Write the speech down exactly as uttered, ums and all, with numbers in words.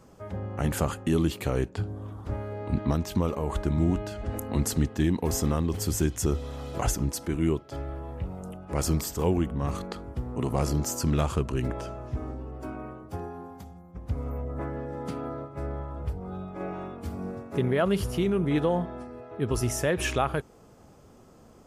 einfach Ehrlichkeit und manchmal auch der Mut, uns mit dem auseinanderzusetzen, was uns berührt, was uns traurig macht oder was uns zum Lachen bringt. Denn wer nicht hin und wieder über sich selbst lachen